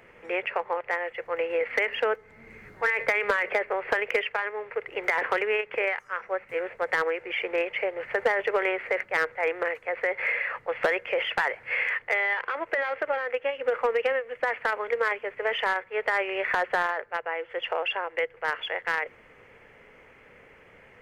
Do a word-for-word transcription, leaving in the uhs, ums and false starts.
چهار درجه بنیه صفر شد. خنک‌ترین مرکز استان کشورمون بود. این در حالیه که اهواز دیروز با دمای بیشینه چهل و سه درجه بنیه صفر گرمترین مرکز استان کشوره. اما به لحاظ بارندگی اگه بخوام بگم امروز در سواحل مرکزی و شرقی دریای خزر و بر روز چهارشنبه تو بخش غربی